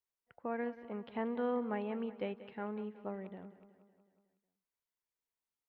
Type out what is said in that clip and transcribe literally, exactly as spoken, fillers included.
Headquarters in Kendall, Miami-Dade County, Florida.